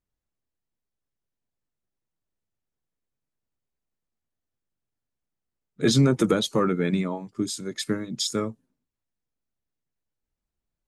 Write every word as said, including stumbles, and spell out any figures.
Isn't that the best part of any all-inclusive experience, though?